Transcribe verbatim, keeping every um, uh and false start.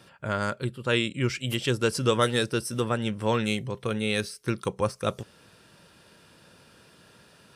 I tutaj już idziecie zdecydowanie, zdecydowanie wolniej, bo to nie jest tylko płaska